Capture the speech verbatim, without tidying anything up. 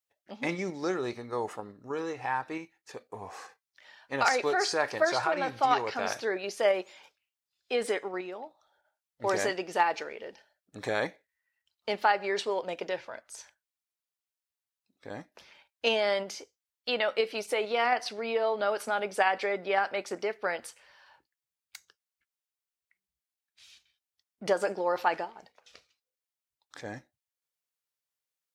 Mm-hmm. And you literally can go from really happy to, oof, in a All split right, first, second. First, so how when do you the thought deal with comes that? through, you say, is it real or okay. is it exaggerated? Okay. In five years, will it make a difference? Okay. And, you know, if you say, yeah, it's real, no, it's not exaggerated, yeah, it makes a difference, does it glorify God? Okay.